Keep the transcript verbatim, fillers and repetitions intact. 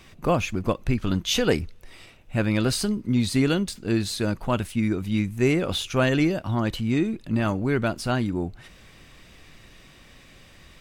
Gosh, we've got people in Chile having a listen. New Zealand, there's uh, quite a few of you there. Australia, hi to you. Now, whereabouts are you all?